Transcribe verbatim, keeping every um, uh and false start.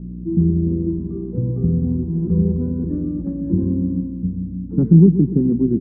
В нашым густым сёння будзе